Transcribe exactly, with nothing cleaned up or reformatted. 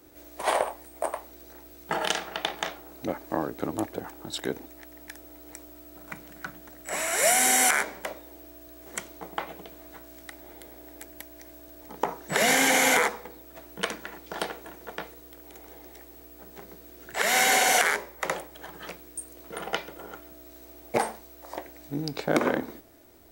Oh, I already put them up there. That's good. Okay.